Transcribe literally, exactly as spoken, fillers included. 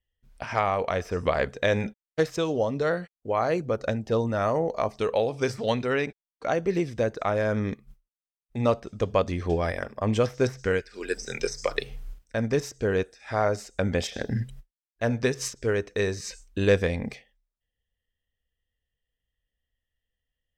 how I survived. And I still wonder why, but until now, after all of this wondering, I believe that I am not the body who I am. I'm just the spirit who lives in this body. And this spirit has a mission. And this spirit is living.